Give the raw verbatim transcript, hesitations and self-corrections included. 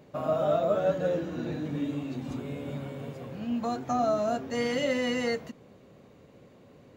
बदल लीजिए बताते